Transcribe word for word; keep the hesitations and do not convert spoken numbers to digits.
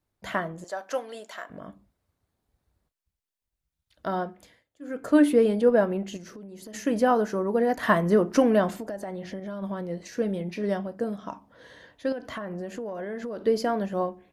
毯子叫重力毯吗？呃，就是科学研究表明指出，你在睡觉的时候，如果这个毯子有重量覆盖在你身上的话，你的睡眠质量会更好。这个毯子是我认识我对象的时候，